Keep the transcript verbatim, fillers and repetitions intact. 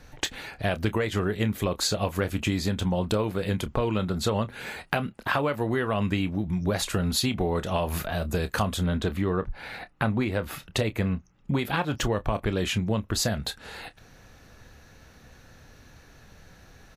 Uh, the greater influx of refugees into Moldova, into Poland and so on. Um, however, we're on the western seaboard of uh, the continent of Europe, and we have taken, we've added to our population one percent.